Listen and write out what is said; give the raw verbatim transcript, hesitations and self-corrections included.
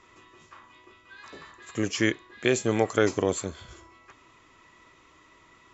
включи песню мокрые кросы